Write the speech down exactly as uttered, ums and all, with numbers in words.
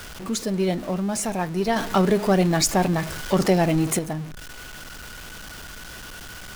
Ikusten diren ormazarrak dira aurrekoaren aztarnak Ortegaren hitzetan.